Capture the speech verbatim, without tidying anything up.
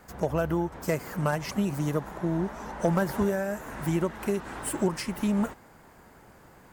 Z pohledu těch mléčných výrobků omezuje výrobky s určitým